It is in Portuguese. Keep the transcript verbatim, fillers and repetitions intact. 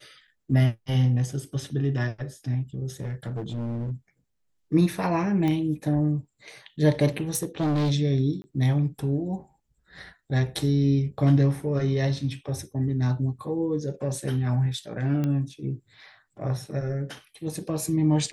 né, nessas possibilidades, né, que você acaba de me falar, né? Então, já quero que você planeje aí, né, um tour para que quando eu for aí a gente possa combinar alguma coisa, possa ir a um restaurante, possa que você possa me mostrar